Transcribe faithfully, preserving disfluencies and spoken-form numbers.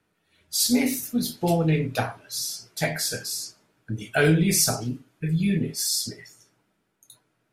Smith was born in Dallas, Texas, and the only son of Eunice Smith.